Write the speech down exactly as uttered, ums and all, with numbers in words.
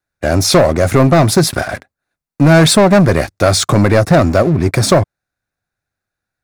En saga från Bamses värld. När sagan berättas kommer det att hända olika saker.